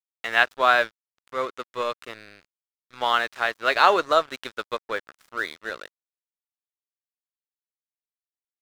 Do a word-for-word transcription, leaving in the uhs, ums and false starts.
and that's why I've wrote the book and monetized it. Like, I would love to give the book away for free, really.